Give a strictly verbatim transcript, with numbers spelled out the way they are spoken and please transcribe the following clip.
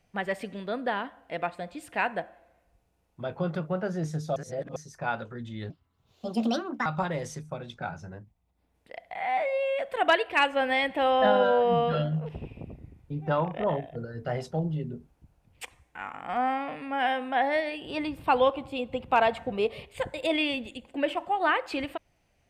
Mas é segundo andar, é bastante escada. Mas quanto, quantas vezes você sobe essa escada por dia? Tem dia que nem aparece fora de casa, né? É, eu trabalho em casa, né? Então. Ah, então, então pronto, né? Tá respondido. Ah, mas, mas ele falou que tem que parar de comer. Ele comer chocolate. Ele